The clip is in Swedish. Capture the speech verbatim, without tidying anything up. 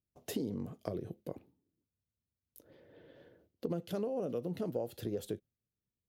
team allihopa. De här kanalerna, de kan vara av tre stycken.